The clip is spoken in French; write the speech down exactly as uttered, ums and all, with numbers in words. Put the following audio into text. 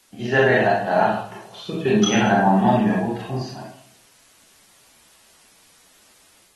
Isabelle Attard pour soutenir l'amendement numéro trente-cinq.